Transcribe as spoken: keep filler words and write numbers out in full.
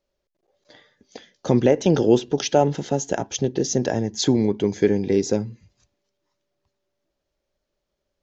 Komplett in Großbuchstaben verfasste Abschnitte sind eine Zumutung für den Leser.